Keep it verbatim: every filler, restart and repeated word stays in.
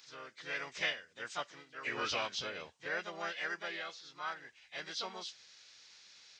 Because they don't care. They're fucking... They're it was on sale. They're the one... Everybody else is monitoring. And it's almost...